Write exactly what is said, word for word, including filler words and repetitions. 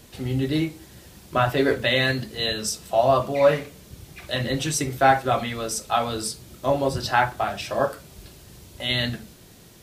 community. My favorite band is Fall Out Boy. An interesting fact about me was I was almost attacked by a shark, and